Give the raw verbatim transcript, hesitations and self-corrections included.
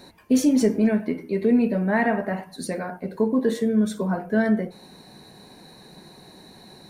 Esimesed minutid ja tunnid on määrava tähtsusega, et koguda sündmuskohalt tõendeid